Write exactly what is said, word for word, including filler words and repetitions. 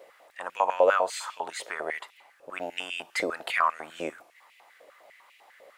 And above all else, Holy Spirit, we need to encounter you.